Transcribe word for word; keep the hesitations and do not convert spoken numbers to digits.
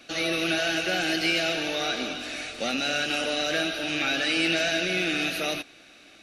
آخرنا بادي الرأي وما نرى لكم علينا من فضل